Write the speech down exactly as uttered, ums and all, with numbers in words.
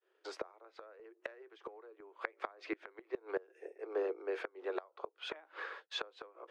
så starter, så er Ebbe Skovdahl jo rent faktisk i familien med, med, med familien Laudrup. Så, ja. så, så